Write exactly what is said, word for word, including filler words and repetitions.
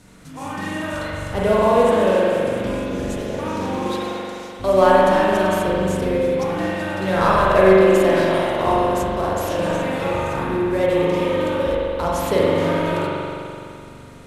I don't always know a lot of times I'll sit and stare. You know, I'll have everything set up, like all the supplies set up, I'll be ready to get into it. I'll sit and